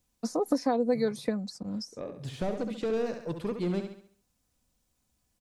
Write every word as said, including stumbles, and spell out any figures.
musunuz? Dışarıda da görüşüyor musunuz? Ya dışarıda bir kere oturup yemek